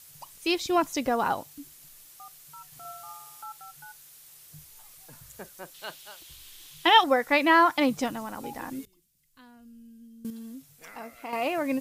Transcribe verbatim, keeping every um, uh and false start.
See if she wants to go out. I'm at work right now, and I don't know when I'll be done. Um, okay, we're gonna